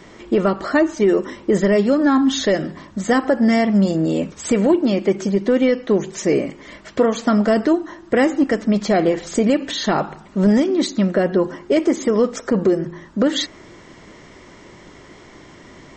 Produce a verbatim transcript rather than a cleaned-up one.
и в Абхазию из района Амшен в Западной Армении. Сегодня это территория Турции. В прошлом году праздник отмечали в селе Пшаб. В нынешнем году это село Цкыбын, бывший